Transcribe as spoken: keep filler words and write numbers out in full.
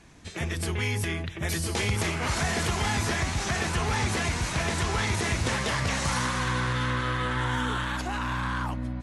And it's so easy, and it's so easy, and it's so easy, and it's so easy, and it's so easy.